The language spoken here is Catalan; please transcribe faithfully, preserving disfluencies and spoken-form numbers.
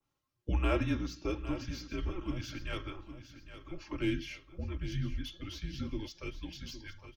Una àrea d'estat del sistema redissenyada, que ofereix una visió més precisa de l'estat del sistema.